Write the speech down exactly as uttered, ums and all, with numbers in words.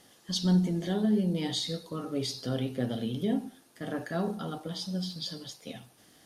Es mantindrà l'alineació corba històrica de l'illa, que recau a la plaça de Sant Sebastià.